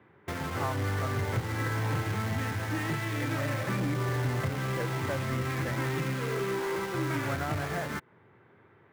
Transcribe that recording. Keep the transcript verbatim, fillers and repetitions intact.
He went on ahead.